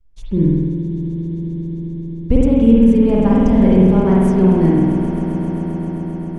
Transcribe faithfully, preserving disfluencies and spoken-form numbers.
Bitte geben Sie mir weitere Informationen.